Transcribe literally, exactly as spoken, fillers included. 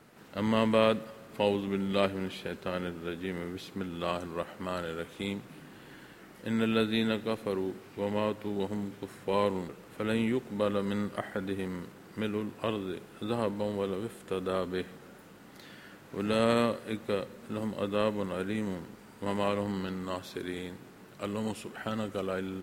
अम्मा बाद फ़ौज़ु बिल्लाहि मिनश शैतानिर रजीम बिस्मिल्लाहिर रहमानिर रहीम इन्नल्लज़ीना कफ़रू व मातू व हुम कुफ़्फ़ारुन फ़लन युक़बल मिन अहदिहिम मिलुल अर्ज़ि ज़हबन वलौ इफ़्तदा बिहि उलाइका लहुम अज़ाबुन अलीमुन व मा लहुम मिन नासिरीन। अल्लाहुम्मा सुब्हानका ला